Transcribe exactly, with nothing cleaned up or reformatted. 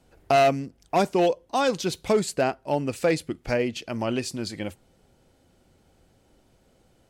Um, I thought I'll just post that on the Facebook page, and my listeners are going to